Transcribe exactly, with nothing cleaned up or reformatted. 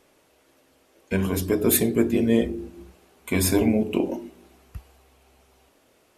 El respeto siempre tiene que ser mutuo .